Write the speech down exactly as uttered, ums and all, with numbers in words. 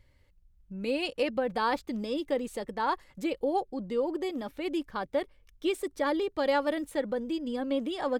में एह् बर्दाश्त नेईं करी सकदा जे ओह् उद्योग दे नफे दी खातर किस चाल्ली पर्यावरण सरबंधी नियमें दी अवहेलना करदे न।